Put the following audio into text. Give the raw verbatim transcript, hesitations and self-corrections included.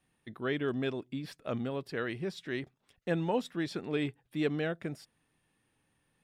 the Greater Middle East, A Military History, and most recently, The American